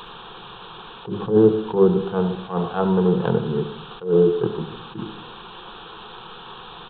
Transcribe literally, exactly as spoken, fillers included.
The player's score depends upon how many enemies the player is able to defeat.